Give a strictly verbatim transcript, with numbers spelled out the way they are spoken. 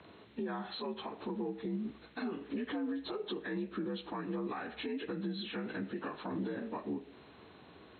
Yeah, so thought-provoking. Um, you can return to any previous point in your life, change a decision, and pick up from there. What would